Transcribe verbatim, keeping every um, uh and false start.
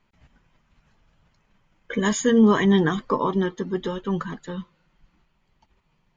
Klasse nur eine nachgeordnete Bedeutung hatte.